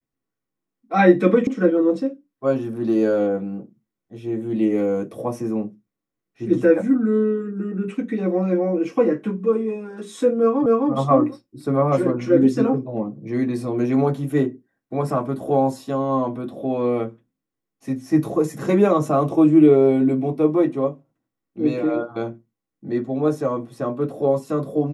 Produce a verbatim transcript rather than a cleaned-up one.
Ah, et Top Boy, tu l'as vu en entier? Ouais, j'ai vu les, euh, j'ai vu les euh, trois saisons. J'ai Et dit t'as vu le, le, le truc qu'il y a avant, avant- je crois il y a Top Boy euh, Summer House, Summer Summer House, non? House. Summer House, Tu l'as ouais, tu j'ai l'as vu vu les deux celle-là? saisons. Ouais. J'ai vu les saisons, mais j'ai moins kiffé. Pour moi, c'est un peu trop ancien, un peu trop. euh, C'est c'est trop, c'est très bien, hein, ça introduit le, le bon Top Boy, tu vois. Mais, Ok. euh, mais pour moi, c'est un, c'est un peu trop ancien, trop